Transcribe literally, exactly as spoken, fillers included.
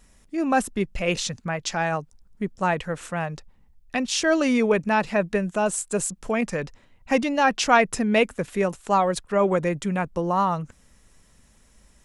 "You must be patient, my child," replied her friend, "and surely you would not have been thus disappointed had you not tried to make the field flowers grow where they do not belong."